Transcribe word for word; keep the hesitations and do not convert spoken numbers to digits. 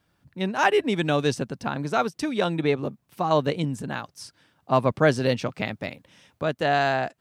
And I didn't even know this at the time because I was too young to be able to follow the ins and outs of a presidential campaign. But uh,